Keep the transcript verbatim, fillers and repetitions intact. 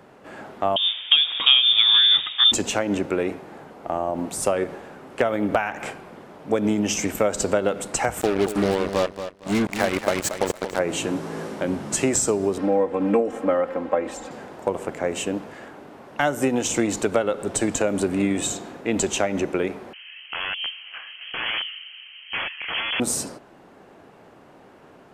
Um, interchangeably. Um, so going back when the industry first developed, TEFL was more of a U K-based qualification and TESOL was more of a North American-based qualification. As the industry's developed, the two terms have used interchangeably.